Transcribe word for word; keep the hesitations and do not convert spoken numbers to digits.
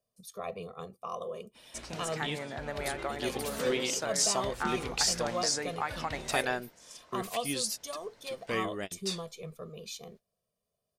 subscribing or unfollowing. Kings um, Canyon, and then we are going to Uluru, so Song of Livingstone, the iconic tenant refused um, also don't give to pay out rent. Too much information.